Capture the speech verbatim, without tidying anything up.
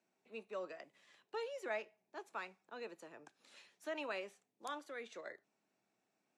Made me feel good. But he's right. That's fine. I'll give it to him. So anyways, long story short,